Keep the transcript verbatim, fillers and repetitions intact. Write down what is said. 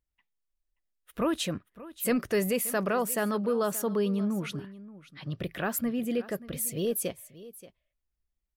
Впрочем, тем, кто здесь собрался, оно было особо и не нужно. Они прекрасно видели, как при свете